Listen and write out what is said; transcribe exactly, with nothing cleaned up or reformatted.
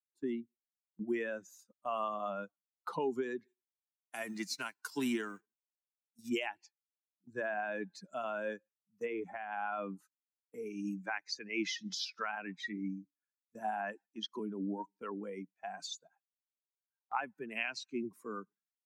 with uh, COVID, and it's not clear yet that uh, they have a vaccination strategy that is going to work their way past that. I've been asking for